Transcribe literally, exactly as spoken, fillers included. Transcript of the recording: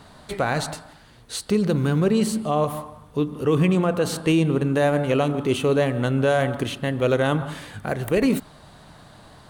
past, still the memories of Rohini Mata's stay in Vrindavan along with Yashoda and Nanda and Krishna and Balaram are very